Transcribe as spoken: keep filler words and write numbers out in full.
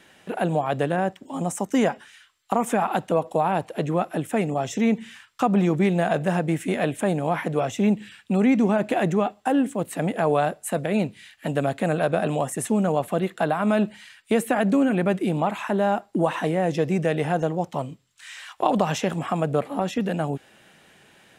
المعادلات ونستطيع رفع التوقعات أجواء ألفين وعشرين قبل يوبيلنا الذهبي في ألفين وواحد وعشرين نريدها كأجواء ألف وتسعمئة وسبعين عندما كان الآباء المؤسسون وفريق العمل يستعدون لبدء مرحلة وحياة جديدة لهذا الوطن. وأوضح الشيخ محمد بن راشد أنه